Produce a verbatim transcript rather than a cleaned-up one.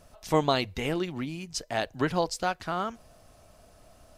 for my daily reads at ritholtz dot com,